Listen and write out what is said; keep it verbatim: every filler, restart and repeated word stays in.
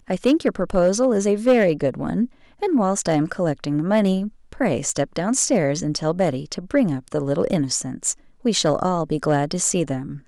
I think your proposal is a very good one, and whilst I am collecting the money, pray step downstairs and tell Betty to bring up the little innocents. We shall all be glad to see them."